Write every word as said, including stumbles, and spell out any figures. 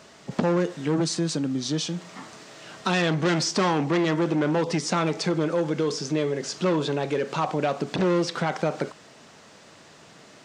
a poet, lyricist, and a musician. I am Brimstone, bringing rhythm and multi-sonic turbulent overdoses near an explosion. I get it popping without the pills, cracked out the